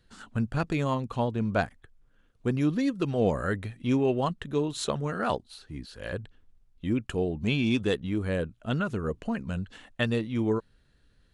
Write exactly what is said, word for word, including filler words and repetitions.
when Papillon called him back. "When you leave the morgue, you will want to go somewhere else," he said. "You told me that you had another appointment, and that you were